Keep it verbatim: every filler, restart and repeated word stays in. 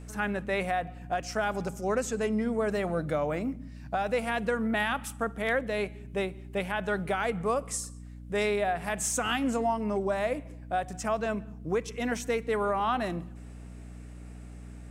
time that they had uh, traveled to Florida, so they knew where they were going. Uh, they had their maps prepared. They, they, they had their guidebooks. They uh, had signs along the way uh, to tell them which interstate they were on and